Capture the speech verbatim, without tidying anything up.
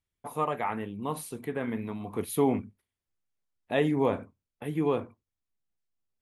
خرج عن النص كده من ام كلثوم. ايوه، ايوه.